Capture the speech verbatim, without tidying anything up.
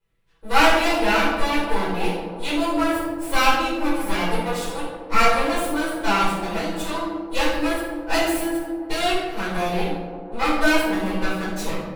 Varya yadgar örnek, yılmaz sabi muhzade meşhur, ağlamazmaz Taj Mahal çok, yakmaz acısız dört kanarı, Mumtaz Mahal Mahal çok.